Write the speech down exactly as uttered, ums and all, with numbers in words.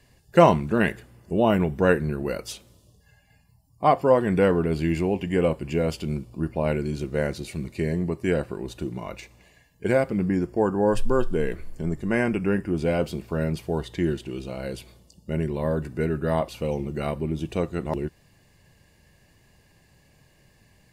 Come, drink. The wine will brighten your wits. Hop Frog endeavored, as usual, to get up a jest in reply to these advances from the king, but the effort was too much. It happened to be the poor dwarf's birthday, and the command to drink to his absent friends forced tears to his eyes. Many large, bitter drops fell in the goblet as he took it.